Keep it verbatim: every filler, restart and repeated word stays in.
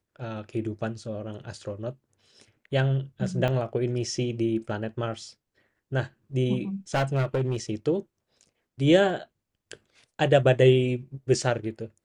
eee, kehidupan seorang astronot yang, eee, Mhm, sedang ngelakuin misi di planet Mars. Nah, di mhm, saat ngelakuin misi itu, dia ada badai besar gitu.